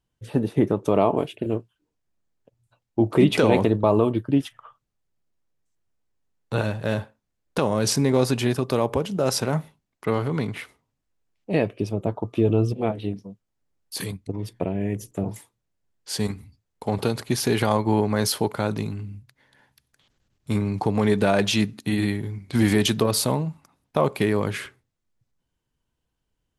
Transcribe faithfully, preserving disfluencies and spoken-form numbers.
É direito autoral? Acho que não. O crítico, né? Então, Aquele balão de crítico. é, é. Então, esse negócio de direito autoral pode dar, será? Provavelmente. É, porque você vai estar copiando as imagens, né? Sim, Os sprites e tal. sim. Contanto que seja algo mais focado em, em comunidade e viver de doação, tá ok, eu acho.